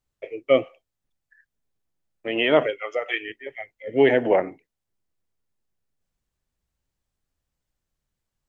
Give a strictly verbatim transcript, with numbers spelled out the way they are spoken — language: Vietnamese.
Vâng, mình nghĩ là phải lập gia đình thì biết là cái vui hay buồn.